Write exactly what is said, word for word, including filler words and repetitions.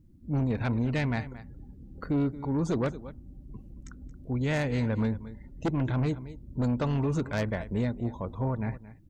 มึงอย่าทำนี้ได้ไหมคือกูรู้สึกว่ากูแย่เองแหละมึงที่มันทำให้มึงต้องรู้สึกอะไรแบบนี้กูขอโทษนะ